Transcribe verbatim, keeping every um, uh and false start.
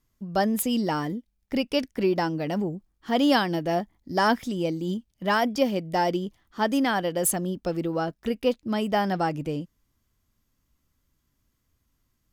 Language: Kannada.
ಬನ್ಸಿ ಲಾಲ್ ಕ್ರಿಕೆಟ್ ಕ್ರೀಡಾಂಗಣವು ಹರಿಯಾಣದ ಲಾಹ್ಲಿಯಲ್ಲಿ ರಾಜ್ಯ ಹೆದ್ದಾರಿ ಹದಿನಾರರ ಸಮೀಪವಿರುವ ಕ್ರಿಕೆಟ್ ಮೈದಾನವಾಗಿದೆ.